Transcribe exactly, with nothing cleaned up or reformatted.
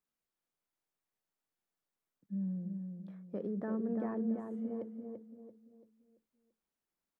Hımm. Ya, idamın gelmesi